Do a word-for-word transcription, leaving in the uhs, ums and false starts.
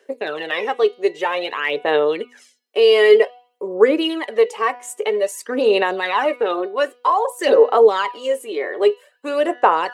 iPhone, and I have like the giant iPhone, and reading the text and the screen on my iPhone was also a lot easier. Like, who would have thought